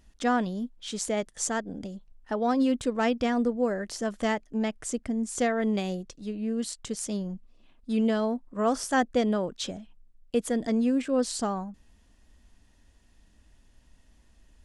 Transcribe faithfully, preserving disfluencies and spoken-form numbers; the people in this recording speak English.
"Johnny," she said suddenly, "I want you to write down the words of that Mexican serenade you used to sing. You know, Rosa de Noche. It's an unusual song."